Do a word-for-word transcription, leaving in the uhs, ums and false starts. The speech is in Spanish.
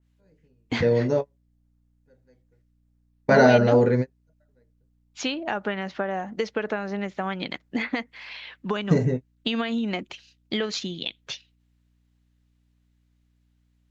Segundo, perfecto. Para el Bueno, aburrimiento. sí, apenas para despertarnos en esta mañana. Bueno, imagínate lo siguiente.